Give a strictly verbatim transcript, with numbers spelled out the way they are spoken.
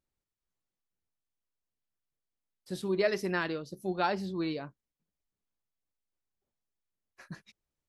Se subiría al escenario, se fugaba y se subiría.